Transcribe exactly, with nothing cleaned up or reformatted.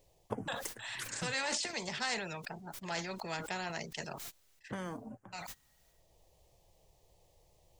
それは趣味に入るのかな。まあよくわからないけど。うん。